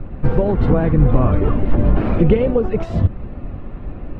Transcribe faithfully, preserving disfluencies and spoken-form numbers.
Volkswagen Bug. The game was ex